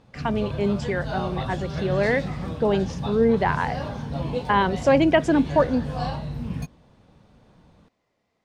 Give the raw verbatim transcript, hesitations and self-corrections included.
coming into your own as a healer, going through that. Um, so I think that's an important